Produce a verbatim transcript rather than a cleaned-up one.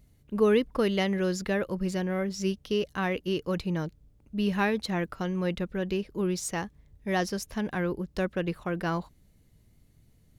গৰিব কল্যাণ ৰোজগাৰ অভিযানৰ জি কে আৰ এ অধীনত বিহাৰ, ঝাৰখণ্ড, মধ্য প্ৰদেশ, ওড়িশা, ৰাজস্থান আৰু উত্তৰ প্ৰদেশৰ গাঁও